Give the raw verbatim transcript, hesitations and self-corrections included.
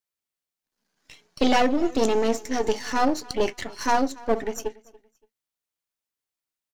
El álbum tiene mezclas de house, electro house, progressive.